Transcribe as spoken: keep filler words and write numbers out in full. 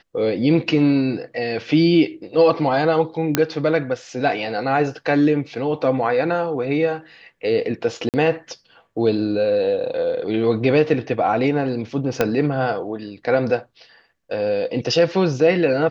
آه، يمكن آه، في نقط معينة ممكن جت في بالك، بس لا يعني أنا عايز أتكلم في نقطة معينة، وهي آه، التسليمات وال- آه، والواجبات اللي بتبقى علينا اللي المفروض نسلمها والكلام ده. آه، أنت شايفه إزاي؟ لأن أنا